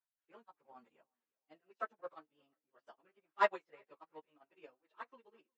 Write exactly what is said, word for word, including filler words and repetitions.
feeling comfortable on video. And we start to work on being yourself. I'm going to give you five ways today to feel comfortable being on video, which I fully believe